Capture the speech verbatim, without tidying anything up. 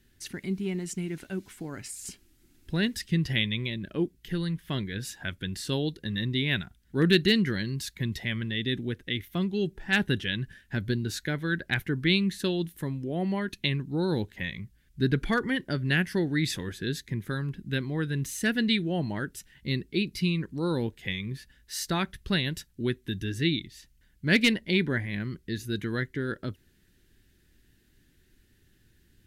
for Indiana's native oak forests. Plants containing an oak-killing fungus have been sold in Indiana. Rhododendrons contaminated with a fungal pathogen have been discovered after being sold from Walmart and Rural King. The Department of Natural Resources confirmed that more than seventy Walmarts and eighteen Rural Kings stocked plants with the disease. Megan Abraham is the director of